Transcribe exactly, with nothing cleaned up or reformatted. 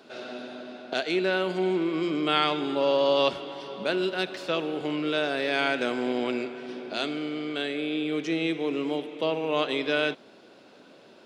أإله مع الله بل أكثرهم لا يعلمون أمن يجيب المضطر إذا